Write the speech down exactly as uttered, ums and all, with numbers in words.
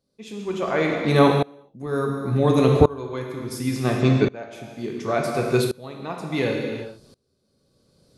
Which I you know, we're more than a quarter of the way through the season, I think that that should be addressed at this point, not to be a